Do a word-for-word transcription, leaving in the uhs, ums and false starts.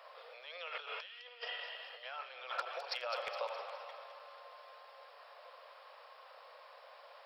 നിങ്ങളുടെ ദീൻ ഞാൻ നിങ്ങൾക്ക് പൂർത്തിയാക്കി തന്നു.